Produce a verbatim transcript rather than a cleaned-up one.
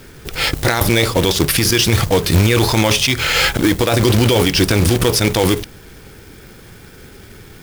prawnych, od osób fizycznych, od nieruchomości, podatek od budowli, czyli ten dwuprocentowy.